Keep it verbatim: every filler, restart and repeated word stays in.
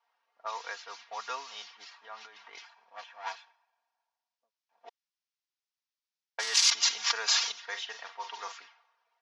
Oh, as a model in his younger days. That's right. His interest in fashion and photography.